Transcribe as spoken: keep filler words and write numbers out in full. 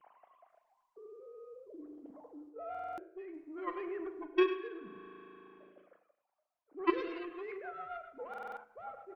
Things moving in the position.